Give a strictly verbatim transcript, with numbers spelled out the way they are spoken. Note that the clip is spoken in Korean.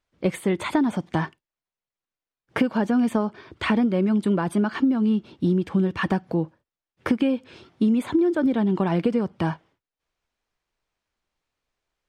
X를 찾아 나섰다. 그 과정에서 다른 네 명 중 마지막 한 명이 이미 돈을 받았고 그게 이미 삼 년 전이라는 걸 알게 되었다.